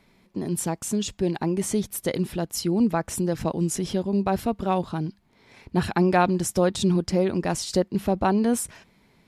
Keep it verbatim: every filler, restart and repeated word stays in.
In Sachsen spüren angesichts der Inflation wachsende Verunsicherung bei Verbrauchern. Nach Angaben des Deutschen Hotel- und Gaststättenverbandes